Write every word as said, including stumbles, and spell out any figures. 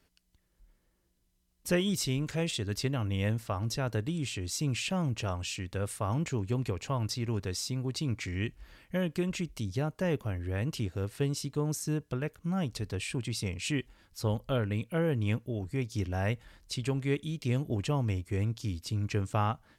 在疫情开始的前两年，房价的历史性上涨使得房主拥有创纪录的新屋净值。然而，根据抵押贷款软体和分析公司 Black Knight 的数据显示，从二零二二年五月以来，其中约 一点五兆美元已经蒸发，